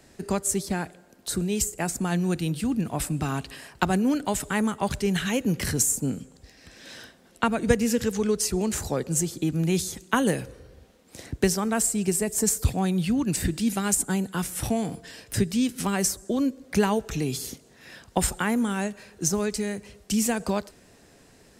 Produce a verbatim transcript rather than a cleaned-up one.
Gott sich ja zunächst erstmal nur den Juden offenbart, aber nun auf einmal auch den Heidenchristen. Aber über diese Revolution freuten sich eben nicht alle. Besonders die gesetzestreuen Juden, für die war es ein Affront, für die war es unglaublich. Auf einmal sollte dieser Gott